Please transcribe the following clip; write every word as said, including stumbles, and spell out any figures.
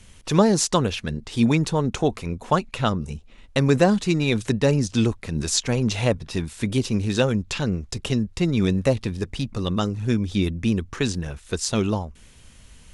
To my astonishment, he went on talking quite calmly, and without any of the dazed look and the strange habit of forgetting his own tongue to continue in that of the people among whom he had been a prisoner for so long.